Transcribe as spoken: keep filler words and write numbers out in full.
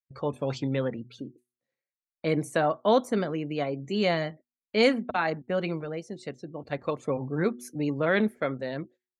cultural humility piece. And so ultimately, the idea is by building relationships with multicultural groups, we learn from them,